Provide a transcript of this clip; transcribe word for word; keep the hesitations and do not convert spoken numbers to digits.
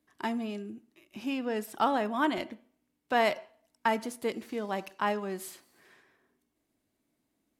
I mean, he was all I wanted, but I just didn't feel like I was